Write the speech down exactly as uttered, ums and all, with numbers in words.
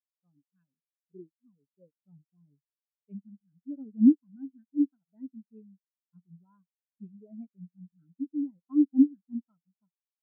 ก่อนไข่หรือไข่เกิดก่อนไก่เป็นคำถามที่เรายังไม่สามารถหาคำตอบได้จริงๆเอาเป็นว่าทิ้งไว้ให้เป็นคำถามที่ผู้ใหญ่ต้องค้นหาคำตอบกันต่อ